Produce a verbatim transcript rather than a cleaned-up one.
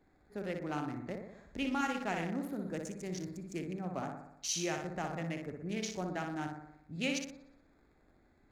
regulamente, primarii care nu sunt găsiți în justiție vinovați și atâta vreme cât nu ești condamnat, ești